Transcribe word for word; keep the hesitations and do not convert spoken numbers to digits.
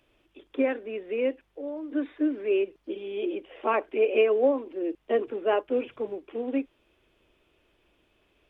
e quer dizer onde se vê. E, e de facto, é onde tanto os atores como o público